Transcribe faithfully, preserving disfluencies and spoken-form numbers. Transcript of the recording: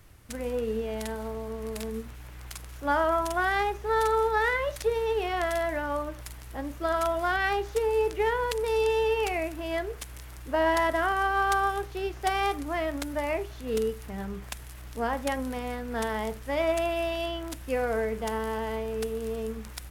Brielle. Slowly, slowly she arose, and slowly she drew near him. But all she said when there she come was, young man, I think you're dying.